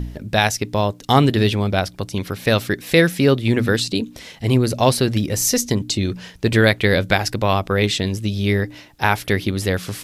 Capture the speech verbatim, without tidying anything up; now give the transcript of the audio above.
basketball on the Division One basketball team for Fairfield University, and he was also the assistant to the director of basketball operations the year after he was there for